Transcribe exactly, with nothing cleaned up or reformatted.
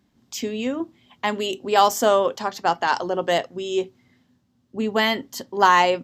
to you. And we, we also talked about that a little bit. We, we went live